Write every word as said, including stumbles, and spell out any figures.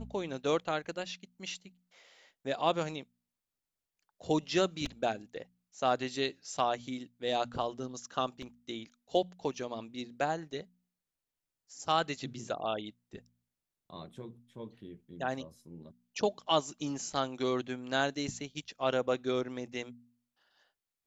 koyuna dört arkadaş gitmiştik. Ve abi hani koca bir belde, sadece sahil veya kaldığımız kamping değil, kopkocaman bir belde sadece bize aitti. Aa, çok çok keyifliymiş Yani aslında. çok az insan gördüm, neredeyse hiç araba görmedim.